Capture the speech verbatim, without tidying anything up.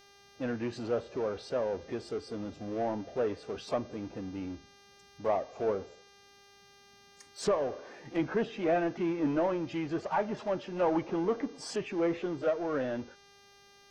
introduces us to ourselves, gets us in this warm place where something can be brought forth. So, in Christianity, in knowing Jesus, I just want you to know we can look at the situations that we're in,